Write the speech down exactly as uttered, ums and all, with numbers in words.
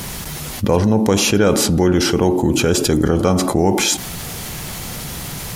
Должно поощряться более широкое участие гражданского общества